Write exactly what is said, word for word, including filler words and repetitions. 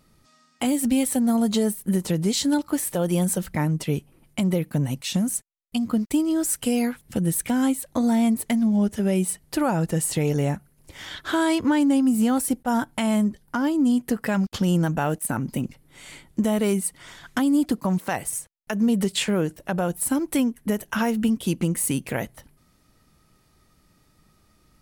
S B S acknowledges the traditional custodians of country and their connections and continuous care for the skies, lands and waterways throughout Australia. Hi, my name is Josipa and I need to come clean about something. That is, I need to confess, admit the truth about something that I've been keeping secret.